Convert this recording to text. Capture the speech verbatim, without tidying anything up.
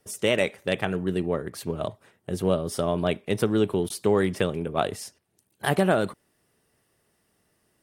aesthetic that kind of really works well as well. So I'm like, it's a really cool storytelling device. I got a